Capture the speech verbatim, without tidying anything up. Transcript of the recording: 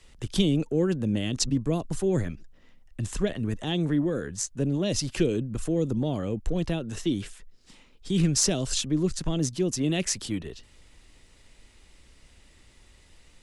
The king ordered the man to be brought before him, and threatened with angry words that unless he could, before the morrow, point out the thief, he himself should be looked upon as guilty and executed.